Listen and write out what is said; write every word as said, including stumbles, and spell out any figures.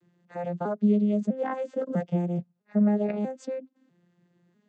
Not of all beauty is in the eyes that look at it, her mother answered.